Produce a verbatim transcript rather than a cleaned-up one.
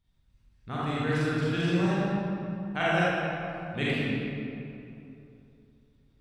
Not the resident to Disneyland? How did that make you?